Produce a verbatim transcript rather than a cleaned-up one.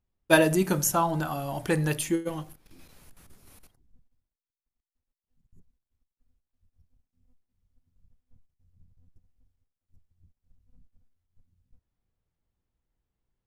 balader comme ça en, en pleine nature.